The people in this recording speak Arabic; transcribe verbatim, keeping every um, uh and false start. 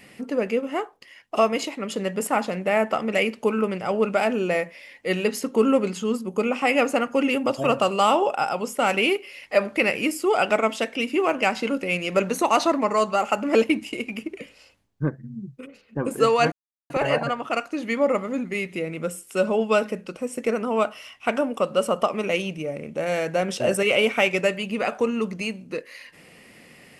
كنت بجيبها. اه ماشي، احنا مش هنلبسها عشان ده طقم العيد كله من اول بقى ال- اللبس كله بالشوز بكل حاجة، بس انا كل يوم بدخل اه. اطلعه ابص عليه، ممكن اقيسه اجرب شكلي فيه وارجع اشيله تاني، بلبسه عشر مرات بقى لحد ما العيد يجي. طب بس هو الفرق ان انا ما خرجتش بيه بره باب البيت يعني، بس هو كنت تحس كده ان هو حاجة مقدسة، طقم العيد يعني، ده ده مش زي اي حاجة، ده بيجي بقى كله جديد